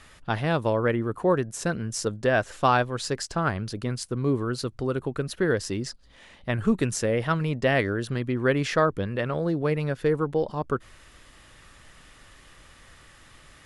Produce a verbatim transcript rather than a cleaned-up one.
I have already recorded sentence of death five or six times against the movers of political conspiracies, and who can say how many daggers may be ready sharpened and only waiting a favorable opportunity?